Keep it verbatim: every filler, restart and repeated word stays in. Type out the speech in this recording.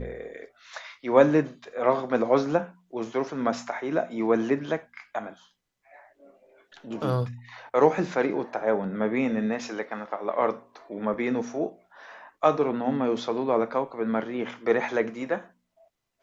آه، يولد رغم العزلة والظروف المستحيلة، يولد لك أمل جديد. اه. روح الفريق والتعاون ما بين الناس اللي كانت على الأرض وما بينه فوق، قدروا إن هم يوصلوا له على كوكب المريخ برحلة جديدة